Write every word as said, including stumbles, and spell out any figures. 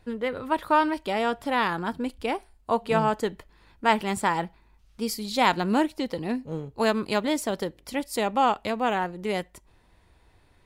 Det har varit skön vecka. Jag har tränat mycket. Och jag mm. har typ verkligen så här... Det är så jävla mörkt ute nu. Mm. Och jag, jag blir så typ trött. Så jag bara, jag bara, du vet...